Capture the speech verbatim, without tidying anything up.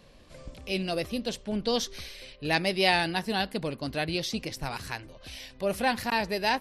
en novecientos puntos la media nacional, que por el contrario sí que está bajando. Por franjas de edad,